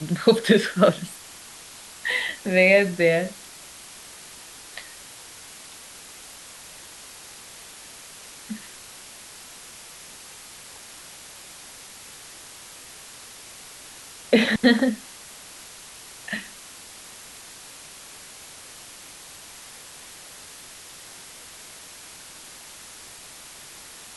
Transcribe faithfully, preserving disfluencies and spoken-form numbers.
خفتش خالص. بجد يعني.